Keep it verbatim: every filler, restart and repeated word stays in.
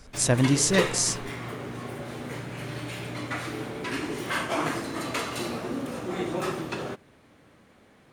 seventy-six.